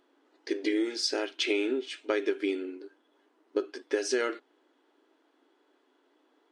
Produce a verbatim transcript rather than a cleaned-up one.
The dunes are changed by the wind, but the desert